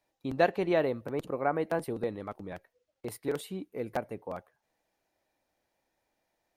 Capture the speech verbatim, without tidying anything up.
Indarkeriaren prebentzio programetan zeuden emakumeak, esklerosi elkartekoak.